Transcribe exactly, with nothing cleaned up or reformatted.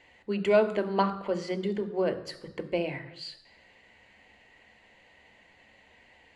We drove the Maquas into the woods with the bears.